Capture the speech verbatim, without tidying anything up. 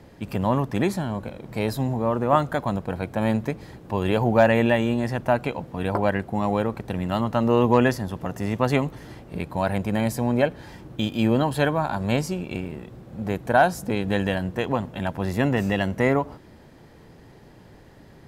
y que no lo utilizan, que, que es un jugador de banca cuando perfectamente podría jugar él ahí en ese ataque, o podría jugar el Kun Agüero, que terminó anotando dos goles en su participación eh, con Argentina en este mundial, y, y uno observa a Messi eh, detrás de, del delantero, bueno, en la posición del delantero.